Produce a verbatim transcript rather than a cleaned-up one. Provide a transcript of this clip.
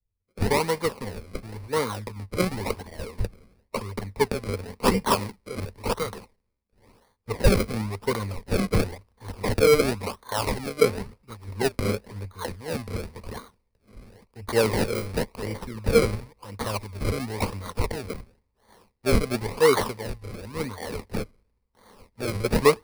This will be the first of all the minerals.